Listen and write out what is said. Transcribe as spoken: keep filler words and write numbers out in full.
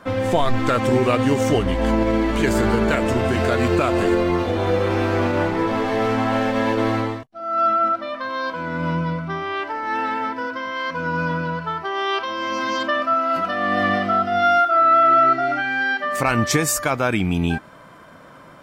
Fan Teatru radiofonic. Piese de teatru de calitate. Francesca da Rimini.